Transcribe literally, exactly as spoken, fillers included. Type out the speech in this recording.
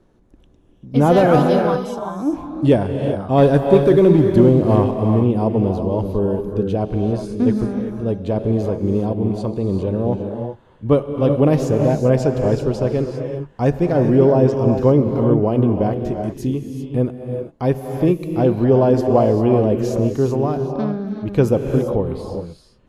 Is now there only I, one song? Yeah, yeah. Uh, I think they're gonna be doing a, a mini album as well for the Japanese, mm-hmm. like for, like Japanese like mini album, something in general. But like when I said that, when I said Twice for a second, I think I realized I'm going, I'm rewinding back to ITZY, and I think I realized why I really like Sneakers a lot, mm. because that pre-chorus.